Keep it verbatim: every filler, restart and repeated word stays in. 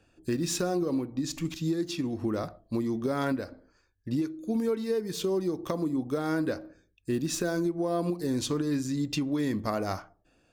erisangibwa mu disitulikiti y'e Kiruhura mu Uganda ly'ekkumyo ly'ebisolo lyokka mu Uganda erisangibwamu ensolo eziyitibwa empala.